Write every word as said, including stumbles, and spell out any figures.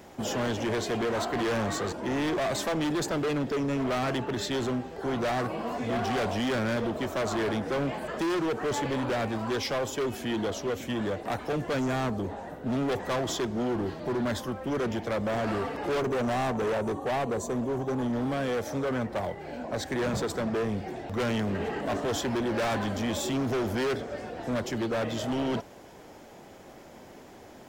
condições de receber as crianças. E as famílias também não têm nem lar e precisam cuidar do dia a dia, né, do que fazer. Então, ter a possibilidade de deixar o seu filho, a sua filha, acompanhado num local seguro, por uma estrutura de trabalho coordenada e adequada, sem dúvida nenhuma, é fundamental. As crianças também ganham a possibilidade de se envolver com atividades lúdicas.